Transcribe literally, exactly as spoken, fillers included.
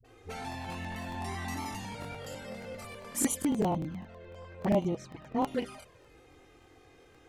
Состязание. Радиоспектакль